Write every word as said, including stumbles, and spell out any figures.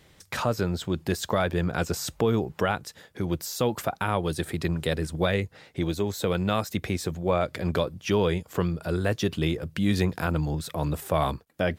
Cousins would describe him as a spoilt brat who would sulk for hours if he didn't get his way. He was also a nasty piece of work and got joy from allegedly abusing animals on the farm. Uh,